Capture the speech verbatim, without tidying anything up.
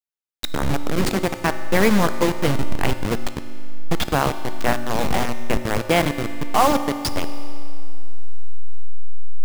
These are going to have very more open identity, as well as the general and gender identity, all of this things.